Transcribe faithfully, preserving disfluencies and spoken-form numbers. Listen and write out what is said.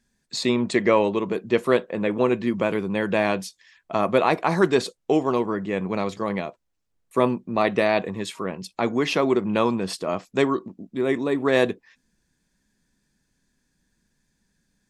seemed to go a little bit different and they wanted to do better than their dads. Uh, but I, I heard this over and over again when I was growing up from my dad and his friends. I wish I would have known this stuff. They were, they, they read